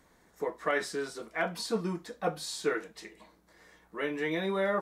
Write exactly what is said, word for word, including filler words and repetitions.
for prices of absolute absurdity, ranging anywhere